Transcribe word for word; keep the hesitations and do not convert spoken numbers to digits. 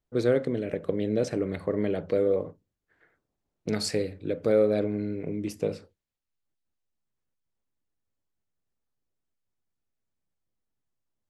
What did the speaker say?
Pues ahora que me la recomiendas, a lo mejor me la puedo, no sé, le puedo dar un, un vistazo.